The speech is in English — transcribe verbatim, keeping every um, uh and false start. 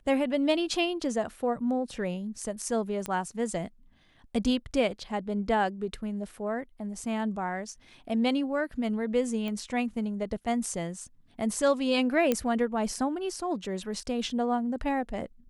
There had been many changes at Fort Moultrie since Sylvia's last visit. A deep ditch had been dug between the fort and the sandbars, and many workmen were busy in strengthening the defenses, and Sylvia and Grace wondered why so many soldiers were stationed along the parapet.